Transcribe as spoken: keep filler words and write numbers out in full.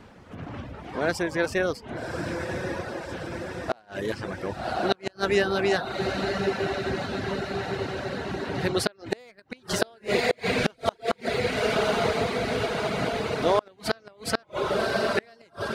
Buenas, desgraciados. Ah, ya se me acabó. Una vida, una vida, una vida. Déjenme usarlo, deja, pinche Sony. No, la voy a usar, la voy a usar.